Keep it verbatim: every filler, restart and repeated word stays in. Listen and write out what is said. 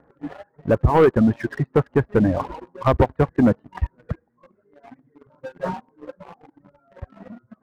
La parole est à Monsieur Christophe Castaner, rapporteur thématique.